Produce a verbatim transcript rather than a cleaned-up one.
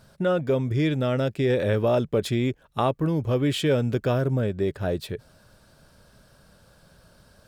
ના ગંભીર નાણાકીય અહેવાલ પછી આપણું ભવિષ્ય અંધકારમય દેખાય છે.